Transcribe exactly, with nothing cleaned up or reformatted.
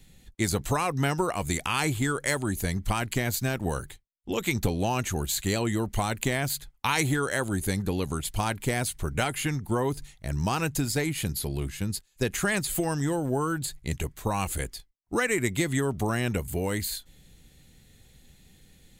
is a proud member of the I Hear Everything Podcast Network. Looking to launch or scale your podcast? I Hear Everything delivers podcast production, growth, and monetization solutions that transform your words into profit. Ready to give your brand a voice?